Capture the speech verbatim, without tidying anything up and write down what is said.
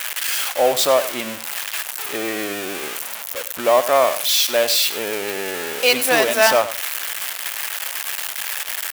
Og så en øh, blogger slash øh, influencer.